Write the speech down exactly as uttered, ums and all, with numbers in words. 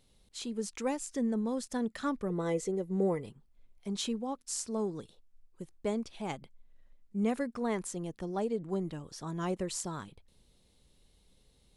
She was dressed in the most uncompromising of mourning, and she walked slowly, with bent head, never glancing at the lighted windows on either side.